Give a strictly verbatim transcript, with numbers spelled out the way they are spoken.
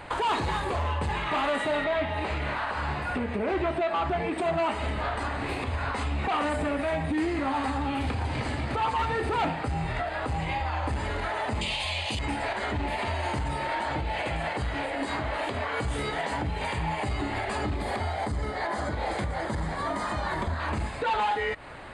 Parece mentira que ellos se maten y son las. Parece mentira. ¿Cómo dice?